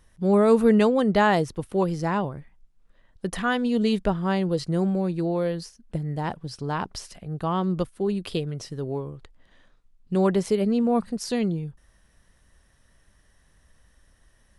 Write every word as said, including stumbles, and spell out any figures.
Moreover, no one dies before his hour. The time you leave behind was no more yours than that was lapsed and gone before you came into the world, nor does it any more concern you.